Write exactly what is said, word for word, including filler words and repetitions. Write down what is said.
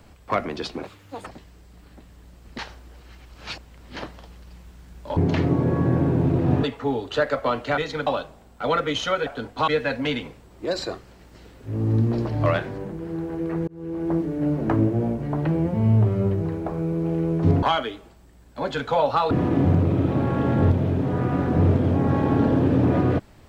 Pardon me just a minute. Yes, sir. Oh. Pool, check up on Captain. He's going to pull it. I want to be sure that Captain Pop be at that meeting. Yes, sir. All right. Harvey, I want you to call Holly.